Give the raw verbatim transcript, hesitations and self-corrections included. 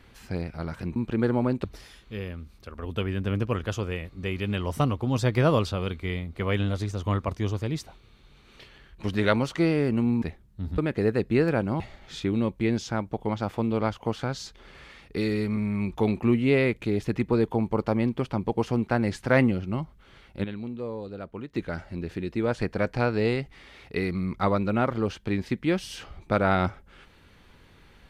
a la gente. En un primer momento... Eh, se lo pregunto evidentemente por el caso de, de Irene Lozano. ¿Cómo se ha quedado al saber que, que va a ir en las listas con el Partido Socialista? Pues digamos que en un... Uh-huh. me quedé de piedra, ¿no? Si uno piensa un poco más a fondo las cosas, eh, concluye que este tipo de comportamientos tampoco son tan extraños, ¿no?, en el mundo de la política. En definitiva, se trata de eh, abandonar los principios para...